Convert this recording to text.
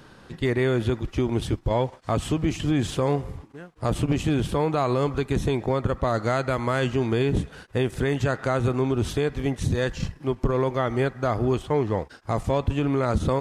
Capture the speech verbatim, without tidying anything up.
Requerer ao Executivo Municipal a substituição, a substituição da lâmpada que se encontra apagada há mais de um mês em frente à casa número cento e vinte e sete, no prolongamento da rua São João. A falta de iluminação